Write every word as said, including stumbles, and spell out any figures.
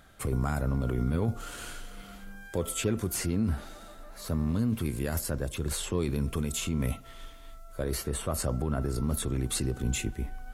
Foi mare numelui meu. Pot cel puțin să mântui viața de acel soi de întunecime care este soața bună a dezmățului lipsit de principii.